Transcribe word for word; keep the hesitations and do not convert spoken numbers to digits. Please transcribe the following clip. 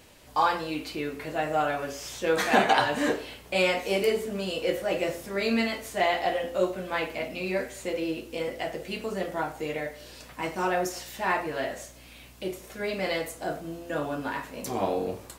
on YouTube because I thought I was so fabulous. And it is me. It's like a three-minute set at an open mic at New York City in, at the People's Improv Theater. I thought I was fabulous. It's three minutes of no one laughing. Oh.